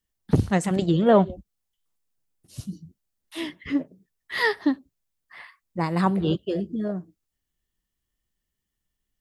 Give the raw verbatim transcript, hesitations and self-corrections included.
Rồi xong đi diễn luôn. Là là không diễn dữ chưa?